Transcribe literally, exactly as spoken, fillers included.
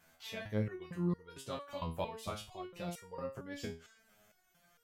check out or go to rotoviz dot com forward slash podcast for more information.